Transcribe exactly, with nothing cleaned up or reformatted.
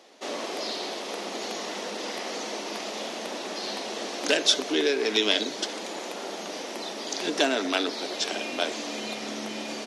That superior element you cannot manufacture by